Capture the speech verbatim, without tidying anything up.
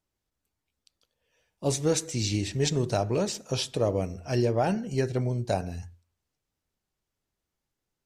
Els vestigis més notables es troben a llevant i a tramuntana.